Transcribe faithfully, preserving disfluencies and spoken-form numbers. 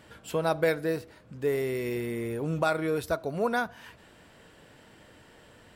zonas verdes de un barrio de esta comuna.